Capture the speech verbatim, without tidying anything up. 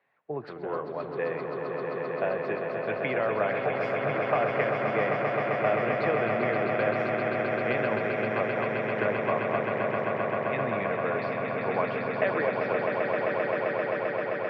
We'll explore it one day uh, to, to defeat our rivals in the podcasting game. Uh, but until then, we are the best and only Dragon Ball podcast in the universe. For watching every episode.